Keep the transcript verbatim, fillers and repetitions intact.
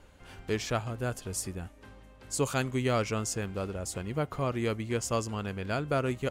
به شهادت رسیدند. سخنگوی آژانس امداد رسانی و کاریابی سازمان ملل برای